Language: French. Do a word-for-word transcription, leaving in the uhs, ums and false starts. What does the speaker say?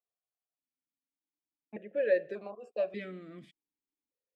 Ah du coup, j'allais te demander si tu avais un un